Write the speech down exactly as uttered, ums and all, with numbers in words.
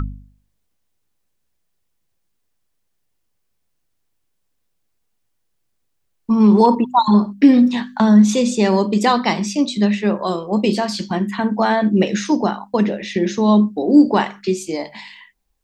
嗯，我比较，嗯，谢谢。我比较感兴趣的是，呃，我比较喜欢参观美术馆或者是说博物馆这些。